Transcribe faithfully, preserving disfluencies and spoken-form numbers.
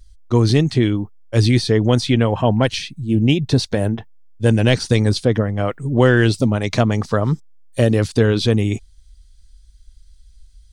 goes into, as you say, once you know how much you need to spend, then the next thing is figuring out where is the money coming from, and if there's any